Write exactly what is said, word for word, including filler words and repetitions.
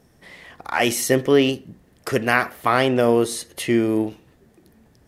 I simply could not find those to